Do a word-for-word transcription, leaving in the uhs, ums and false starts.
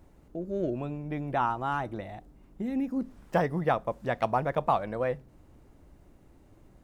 โอ้โหมึงดึงดราม่าอีกแล้วเฮ้ยนี่กูใจกูอยากแบบอยากกลับบ้านไปกระเป๋าเลยนะเว้ย